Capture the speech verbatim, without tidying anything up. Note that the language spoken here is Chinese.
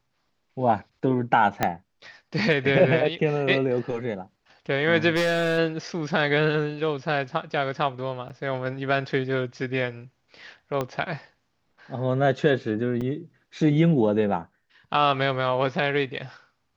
哇，都是大菜。对对对，听得都流口水了。对，因为这边素菜跟肉菜差价格差不多嘛，所以我们一般出去就吃点肉菜。然后那确实就是英是英国对吧？啊，没有没有，我在瑞典。